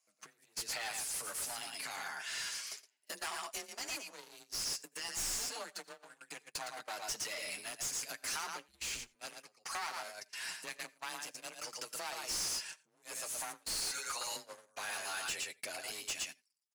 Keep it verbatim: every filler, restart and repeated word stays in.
previous path for a flying car. And now, in many ways, that's similar to what we're going to talk about today, and that's a combination medical product that combines a medical device with a pharmaceutical or biologic uh, agent.